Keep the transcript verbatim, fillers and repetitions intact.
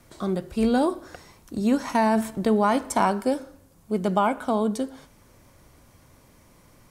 On the pillow, you have the white tag with the barcode.